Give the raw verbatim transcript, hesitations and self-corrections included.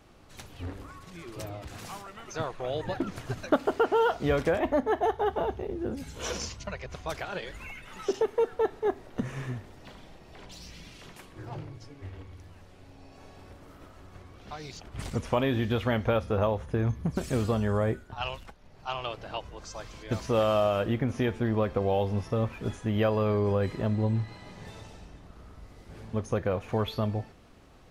You, uh, is there a roll button? You okay? just... just trying to get the fuck out of here. What's funny is you just ran past the health too. It was on your right. I don't, I don't know what the health looks like to be honest. It's uh, you can see it through like the walls and stuff. It's the yellow like emblem. Looks like a force symbol.